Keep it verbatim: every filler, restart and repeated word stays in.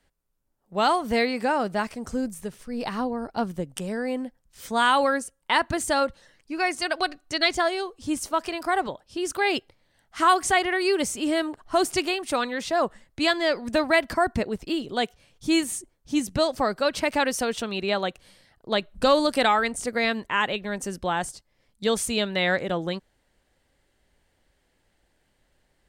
Well, there you go. That concludes the free hour of the Garen Flowers episode. You guys, did what didn't I tell you? He's fucking incredible. He's great. How excited are you to see him host a game show on your show? Be on the the red carpet with E. Like, he's he's built for it. Go check out his social media. Like, like go look at our Instagram, at Ignorance is Blessed. You'll see him there. It'll link.